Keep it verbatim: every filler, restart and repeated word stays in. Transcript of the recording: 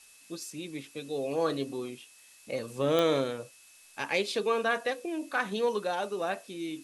possíveis, pegou ônibus, é, van. A, a gente chegou a andar até com um carrinho alugado lá que